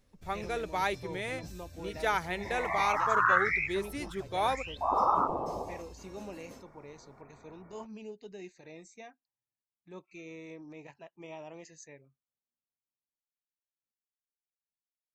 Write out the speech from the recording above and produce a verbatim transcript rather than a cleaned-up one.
fungal bike में नीचा handle bar पर बहुत बेसी झुकाव pero sigo molesto por eso porque fueron dos minutos de diferencia lo que me, me ganaron ese cero